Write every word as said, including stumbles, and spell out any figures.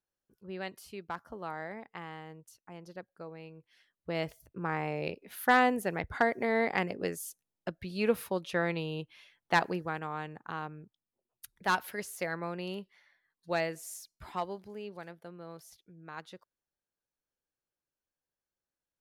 we went to Bacalar, and I ended up going with my friends and my partner, and it was a beautiful journey that we went on. Um, that first ceremony was probably one of the most magical